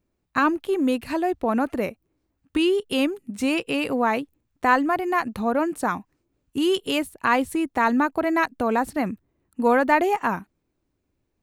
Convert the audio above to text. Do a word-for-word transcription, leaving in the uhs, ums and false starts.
ᱟᱢ ᱠᱤ ᱢᱮᱜᱷᱟᱞᱚᱭ ᱯᱚᱱᱚᱛ ᱨᱮ ᱯᱤᱮᱢᱡᱮᱮᱣᱟᱭ ᱛᱟᱞᱢᱟ ᱨᱮᱱᱟᱜ ᱫᱷᱚᱨᱚᱱ ᱥᱟᱣ ᱤ ᱮᱥ ᱟᱭ ᱥᱤ ᱛᱟᱞᱢᱟ ᱠᱚᱨᱮᱱᱟᱜ ᱛᱚᱞᱟᱥᱨᱮᱢ ᱜᱚᱲᱚ ᱫᱟᱲᱮᱭᱟᱜᱼᱟ ?